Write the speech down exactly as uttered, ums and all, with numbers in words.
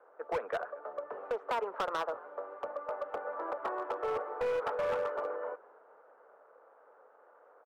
de Cuenca. Estar informado.